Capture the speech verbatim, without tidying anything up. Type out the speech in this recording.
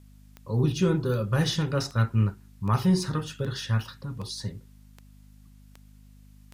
Өвөлжөөнд байшингаас гадна малын сарвч барих шаардлагатай болсон юм.